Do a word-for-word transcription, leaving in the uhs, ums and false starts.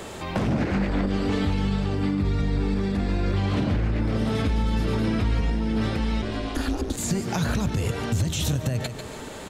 Chlapci a chlapy ve čtvrtek